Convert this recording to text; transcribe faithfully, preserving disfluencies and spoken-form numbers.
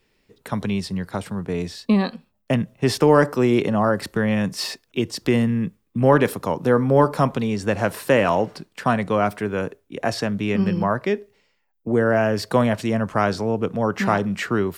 companies in your customer base. Yeah. And historically, in our experience, it's been more difficult. There are more companies that have failed trying to go after the S M B and mm-hmm. mid-market, whereas going after the enterprise is a little bit more tried yeah. and true.